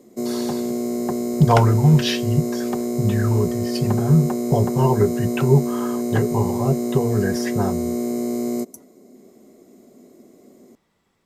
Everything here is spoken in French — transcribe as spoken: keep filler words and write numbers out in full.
Dans le monde chiite, du haut des imams, on parle plutôt de Horatul Islam.